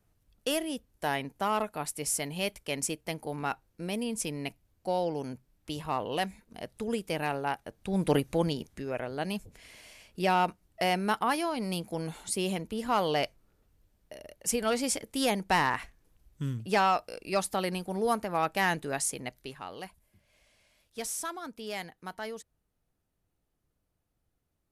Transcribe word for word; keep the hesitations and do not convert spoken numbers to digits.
erittäin tarkasti sen hetken sitten, kun mä menin sinne koulun pihalle tuliterällä tunturiponipyörälläni. Ja mä ajoin niin kuin siihen pihalle, siinä oli siis tien pää, hmm. ja josta oli niin kuin luontevaa kääntyä sinne pihalle. Ja saman tien mä tajusin,